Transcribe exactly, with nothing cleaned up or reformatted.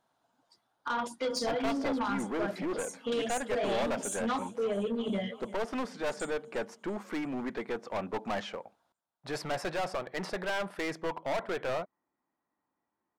After joining the mass protest, he explains not really needed. The person who suggested it gets two free movie tickets on Book My Show. Just message us on Instagram, Facebook or Twitter